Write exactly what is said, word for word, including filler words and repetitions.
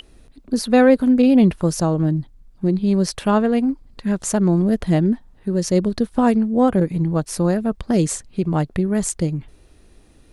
It was very convenient for Solomon, when he was traveling, to have someone with him who was able to find water in whatsoever place he might be resting.